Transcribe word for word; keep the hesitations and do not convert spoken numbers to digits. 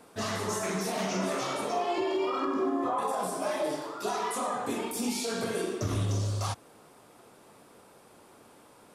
Black top, big t-shirt, Billy.